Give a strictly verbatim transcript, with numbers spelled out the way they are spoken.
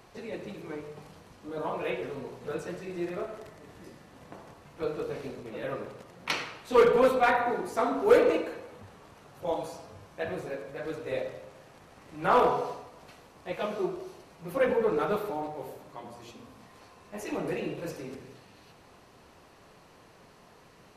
I think my, am I wrong, right? I don't know. twelfth century Jayadeva? twelfth or thirteenth, maybe, I don't know. So it goes back to some poetic forms that was that was there. Now I come to, before I go to another form of composition, I say one very interesting thing.